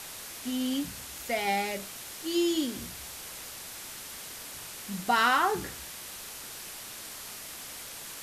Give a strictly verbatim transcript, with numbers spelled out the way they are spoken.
He said E. Bagh